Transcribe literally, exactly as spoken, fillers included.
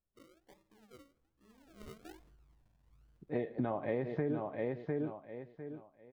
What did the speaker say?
Eh, no, es el, no, es el, no, es el,